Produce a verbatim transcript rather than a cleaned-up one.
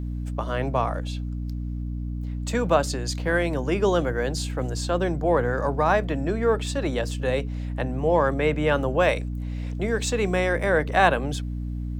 behind bars. Two buses carrying illegal immigrants from the southern border arrived in New York City yesterday, and more may be on the way. New York City Mayor Eric Adams